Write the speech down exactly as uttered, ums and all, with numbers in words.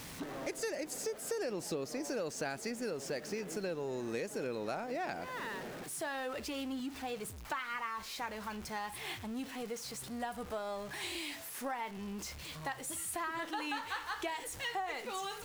It's a, it's it's a little saucy, it's a little sassy, it's a little sexy, it's a little this, a little that, yeah. yeah. So, Jamie, you play this badass shadow hunter, and you play this just lovable friend that sadly gets hurt.